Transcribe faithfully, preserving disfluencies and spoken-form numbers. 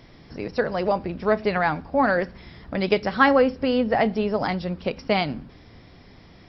So you certainly won't be drifting around corners. When you get to highway speeds, a diesel engine kicks in.